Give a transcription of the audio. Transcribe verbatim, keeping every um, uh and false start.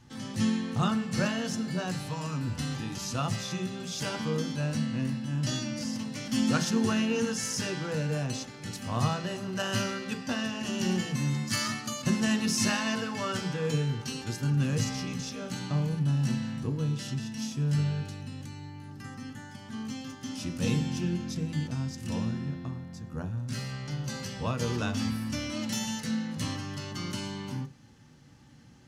On present platform, they soft shoe shuffle dance. Brush away the cigarette ash that's falling down your pants. And then you sadly wonder, does the nurse treat your old man the way she should? She made you tea, asked for your autograph. What a laugh.